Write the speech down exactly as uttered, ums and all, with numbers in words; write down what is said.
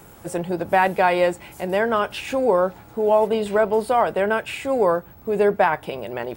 and who the bad guy is, and they're not sure who all these rebels are. They're not sure who they're backing in many